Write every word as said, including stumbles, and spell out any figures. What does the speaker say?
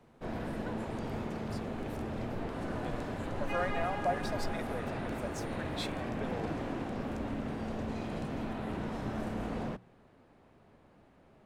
Or for right now, buy yourself some eighth grade tickets. That's pretty cheap.